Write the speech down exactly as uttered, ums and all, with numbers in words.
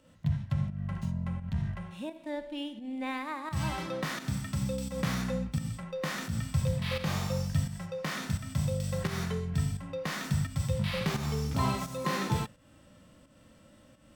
Hit the beat now.